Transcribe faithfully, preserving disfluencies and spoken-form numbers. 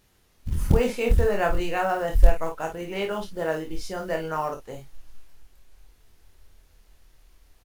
Fue jefe de la Brigada de Ferrocarrileros de la División del Norte.